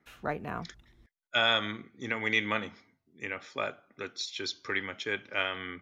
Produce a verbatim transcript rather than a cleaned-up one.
right now? Um, you know, we need money. You know, flat. That's just pretty much it. Um,